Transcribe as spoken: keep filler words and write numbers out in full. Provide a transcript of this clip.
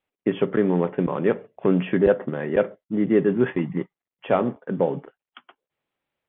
Il suo primo matrimonio, con Juliette Meyer, gli diede due figli, Chan e Bode.